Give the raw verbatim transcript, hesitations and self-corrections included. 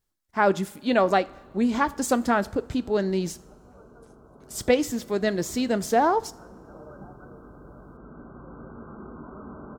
How'd you, you know, like we have to sometimes put people in these spaces for them to see themselves.